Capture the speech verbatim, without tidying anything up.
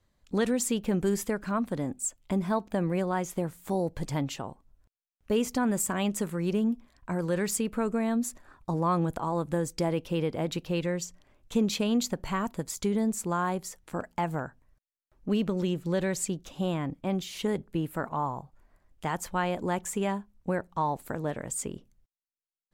Literacy can boost their confidence and help them realize their full potential. Based on the science of reading, our literacy programs, along with all of those dedicated educators, can change the path of students' lives forever. We believe literacy can and should be for all. That's why at Lexia, we're all for literacy.